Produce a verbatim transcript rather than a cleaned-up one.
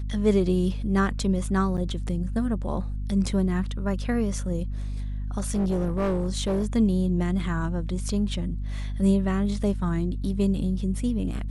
avidity not to miss knowledge of things notable, and to enact vicariously all singular roles, shows the need men have of distinction, and the advantage they find even in conceiving it.